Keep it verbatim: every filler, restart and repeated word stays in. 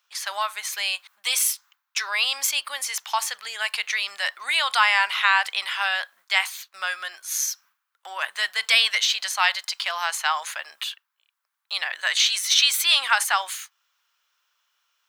So obviously, this dream sequence is possibly like a dream that real Diane had in her death moments, or the the day that she decided to kill herself, and, you know, that she's she's seeing herself